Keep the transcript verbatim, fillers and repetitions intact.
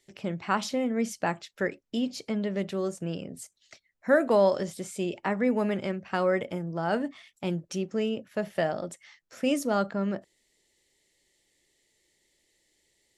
compassion and respect for each individual's needs. Her goal is to see every woman empowered in love and deeply fulfilled. Please welcome